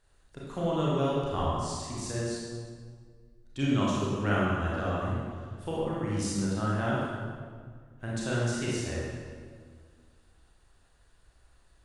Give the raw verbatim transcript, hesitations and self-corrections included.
"The corner well passed," he says. "Do not look round, my darling, for a reason that I have," and turns his head.